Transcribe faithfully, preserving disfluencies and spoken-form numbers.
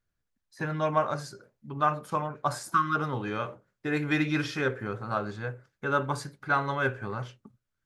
Senin normal asist, bundan sonra asistanların oluyor. Direkt veri girişi yapıyor sadece. Ya da basit planlama yapıyorlar.